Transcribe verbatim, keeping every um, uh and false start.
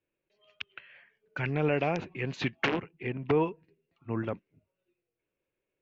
கன்னலடா என்சிற்றூர் என்போ னுள்ளம்.